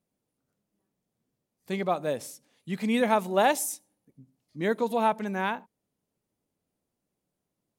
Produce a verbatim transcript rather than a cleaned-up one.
Think about this. You can either have less, miracles will happen in that,